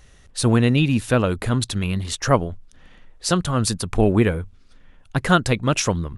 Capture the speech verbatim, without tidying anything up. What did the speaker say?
So when a needy fellow comes to me in his trouble, sometimes it's a poor widow, I can't take much from them.